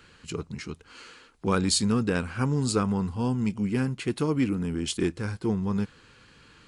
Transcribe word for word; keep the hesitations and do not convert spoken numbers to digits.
ایجاد میشد. با علی سینا در همون زمانها میگویند کتابی رو نوشته تحت عنوان